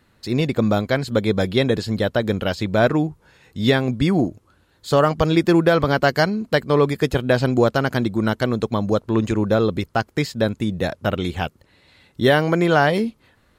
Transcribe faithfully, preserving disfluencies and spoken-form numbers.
Ini dikembangkan sebagai bagian dari senjata generasi baru yang biu. Seorang peneliti rudal mengatakan teknologi kecerdasan buatan akan digunakan untuk membuat peluncur rudal lebih taktis dan tidak terlihat. Yang menilai